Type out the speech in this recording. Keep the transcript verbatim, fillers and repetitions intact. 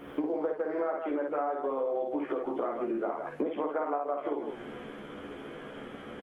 Nu cum veterinar cine să aibă o pușcă cu tranquilizant. Nici măcar la Brașov.